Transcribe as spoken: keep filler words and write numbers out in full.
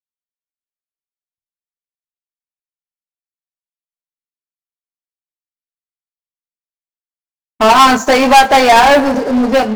हाँ सही बात है यार, मुझे